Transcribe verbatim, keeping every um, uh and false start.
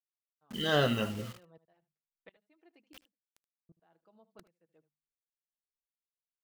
No, No, no, no. querido matar. Pero siempre te quise preguntar, ¿cómo fue que se te